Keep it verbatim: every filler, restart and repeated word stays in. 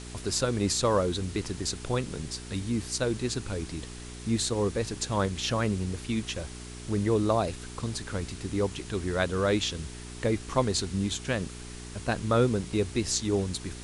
After so many sorrows and bitter disappointments, a youth so dissipated, you saw a better time shining in the future, when your life, consecrated to the object of your adoration, gave promise of new strength. At that moment the abyss yawns before